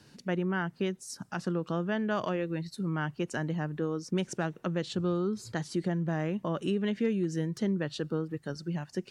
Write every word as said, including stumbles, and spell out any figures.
by the markets as a local vendor, or you're going to supermarkets and they have those mixed bag of vegetables that you can buy, or even if you're using tin vegetables, because we have to